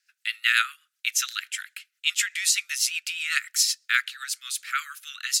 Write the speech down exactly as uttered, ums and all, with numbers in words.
And now, it's electric. Introducing the Z D X, Acura's most powerful S